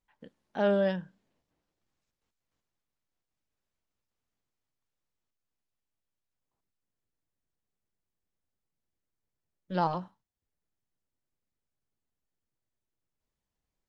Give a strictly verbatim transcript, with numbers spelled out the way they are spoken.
เออเหรอ